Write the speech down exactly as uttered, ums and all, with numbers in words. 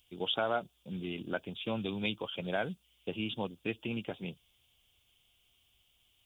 que gozaba de la atención de un médico general y asimismo de tres técnicas